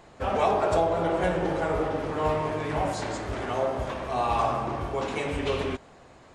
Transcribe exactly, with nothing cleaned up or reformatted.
Well, it's all going to depend on what kind of what we put on in the off season. You know, uh, what camps we go to.